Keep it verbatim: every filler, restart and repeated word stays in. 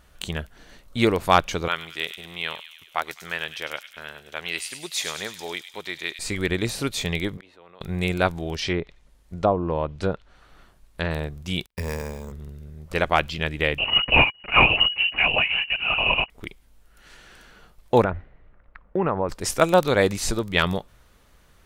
Io lo faccio tramite il mio packet manager eh, della mia distribuzione, e voi potete seguire le istruzioni che vi sono nella voce download eh, di, eh, della pagina di Reddit. Qui. Ora, una volta installato Redis, dobbiamo